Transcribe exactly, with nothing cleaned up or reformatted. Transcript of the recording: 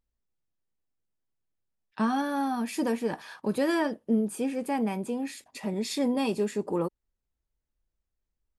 啊，是的，是的，我觉得，嗯，其实在南京市城市内就是鼓楼